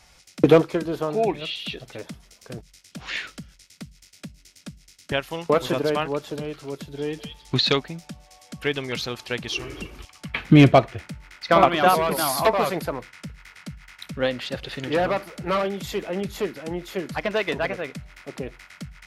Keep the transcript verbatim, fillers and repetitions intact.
You don't kill this one. Holy yep. shit. Okay. okay. Careful. Watch it raid, watch it raid, watch it raid. Who's soaking? Trade on yourself, track is short. Me impacte. Scout me out now. Focusing someone. Range, you have to finish. Yeah, now. but now I need shield, I need shield, I need shield. I can take it, I can take it. Okay.